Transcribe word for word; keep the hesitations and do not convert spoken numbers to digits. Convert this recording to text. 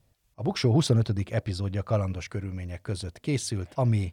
A Bukshow huszonötödik epizódja kalandos körülmények között készült, ami